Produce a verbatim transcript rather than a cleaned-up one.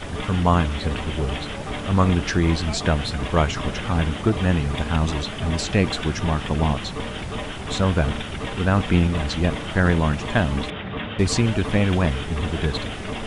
for miles into the woods, among the trees and stumps and brush which hide a good many of the houses and the stakes which mark the lots, so that, without being as yet very large towns, they seem to fade away into the distance.